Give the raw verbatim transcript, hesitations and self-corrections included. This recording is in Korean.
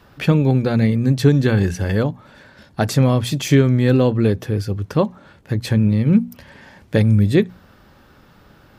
평공단에 있는 전자회사예요. 아침 아홉 시 주현미의 러브레터에서부터 백천님, 백뮤직,